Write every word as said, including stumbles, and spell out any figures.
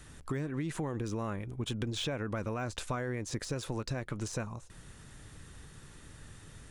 Grant reformed his line, which had been shattered by the last fiery and successful attack of the South.